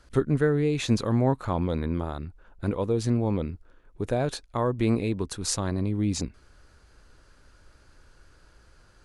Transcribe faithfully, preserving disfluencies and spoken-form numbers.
Certain variations are more common in man and others in woman, without our being able to assign any reason.